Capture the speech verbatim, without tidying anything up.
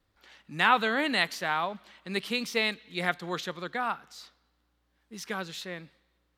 Now they're in exile, and the king's saying, you have to worship other gods. These gods are saying,